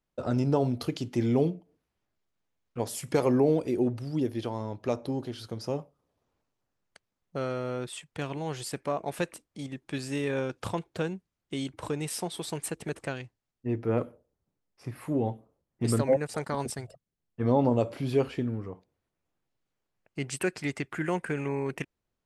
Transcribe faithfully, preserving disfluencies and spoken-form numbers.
un énorme truc qui était long, genre super long, et au bout, il y avait genre un plateau, quelque chose comme ça. Euh, super lent, je sais pas. En fait, il pesait euh, trente tonnes et il prenait cent soixante-sept mètres carrés. Et ben, c'est fou, hein. Et Et c'était en maintenant, mille neuf cent quarante-cinq. et maintenant, on en a plusieurs chez nous, genre. Et dis-toi qu'il était plus lent que nos